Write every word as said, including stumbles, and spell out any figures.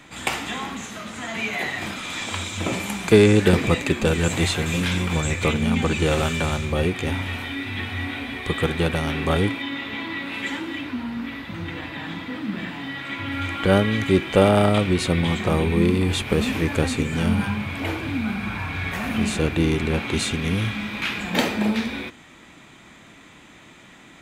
Oke, dapat kita lihat di sini monitornya berjalan dengan baik ya, bekerja dengan baik, dan kita bisa mengetahui spesifikasinya, bisa dilihat di sini.